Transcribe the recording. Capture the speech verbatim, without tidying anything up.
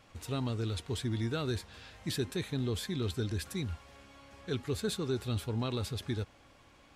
trama de las posibilidades y se tejen los hilos del destino. El proceso de transformar las aspiraciones